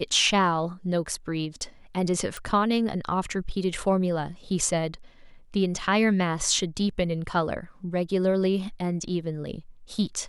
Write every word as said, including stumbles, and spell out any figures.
"It shall," Noakes breathed, and as if conning an oft-repeated formula, he said, "The entire mass should deepen in color, regularly and evenly. Heat.